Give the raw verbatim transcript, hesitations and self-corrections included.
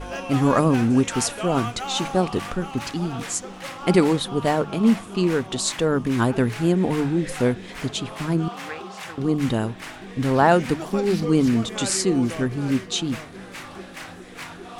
In her own, which was front, she felt at perfect ease, and it was without any fear of disturbing either him or Reuther that she finally raised her window and allowed the cool wind to soothe her heated cheek.